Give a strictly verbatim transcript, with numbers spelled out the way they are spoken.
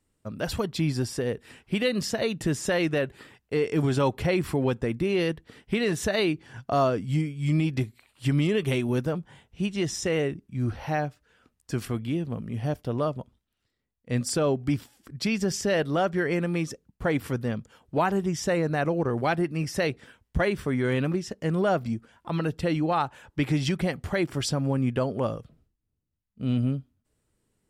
Um, that's what Jesus said. He didn't say to say that it, it was okay for what they did. He didn't say uh, you you need to communicate with them. He just said you have to forgive them. You have to love them. And so bef- Jesus said, love your enemies, pray for them. Why did he say in that order? Why didn't he say, pray for your enemies and love you? I'm going to tell you why. Because you can't pray for someone you don't love. Mm-hmm.